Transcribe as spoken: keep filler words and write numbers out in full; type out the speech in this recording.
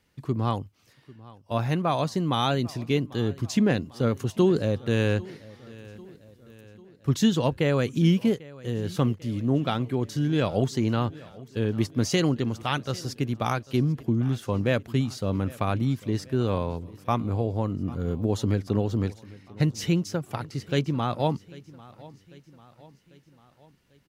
i København. Og han var også en meget intelligent øh, politimand, så jeg forstod, at øh, politiets opgave er ikke, øh, som de nogle gange gjorde tidligere og senere. Øh, hvis man ser nogle demonstranter, så skal de bare gennempryles for enhver pris, og man farer lige flæsket og frem med hård hånden, øh, hvor som helst og når som helst. Han tænkte sig faktisk rigtig meget om.